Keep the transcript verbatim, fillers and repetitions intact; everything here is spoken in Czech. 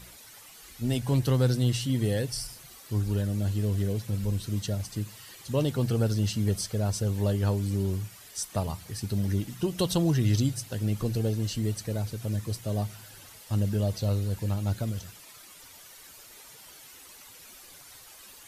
nejkontroverznější věc, to už bude jenom na Hero Heroes, na bonusové části, co byla nejkontroverznější věc, která se v Lighthouseu stala, jestli to může, to, to co můžeš říct, tak nejkontroverznější věc, která se tam jako stala a nebyla třeba jako na, na kameře.